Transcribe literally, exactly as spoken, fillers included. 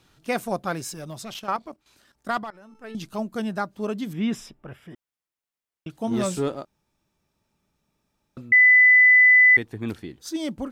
quer fortalecer a nossa chapa, trabalhando para indicar uma candidatura de vice-prefeito. E como Isso... nós... Prefeito Firmino Filho. Sim, porque